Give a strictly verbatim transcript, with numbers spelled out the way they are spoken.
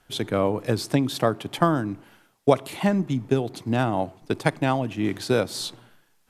ago, as things start to turn, what can be built now, the technology exists.